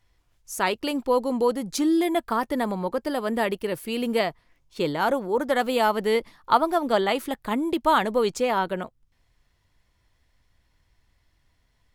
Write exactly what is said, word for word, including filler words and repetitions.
Cycling போகும்போது ஜில்லுனு காத்து நம்ம முகத்துல வந்து அடிக்கிற ஃபீலிங்க எல்லாரும் ஒரு தடவையாவது அவங்கவங்க லைஃப்ல கண்டிப்பா அனுபவிச்சே ஆகணும்.